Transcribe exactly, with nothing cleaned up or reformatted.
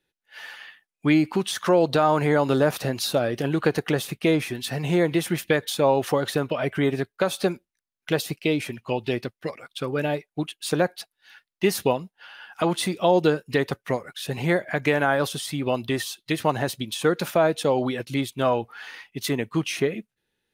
We could scroll down here on the left-hand side and look at the classifications. And here in this respect, so for example, I created a custom classification called data product. So when I would select this one, I would see all the data products. And here again, I also see one, this, this one has been certified. So we at least know it's in a good shape.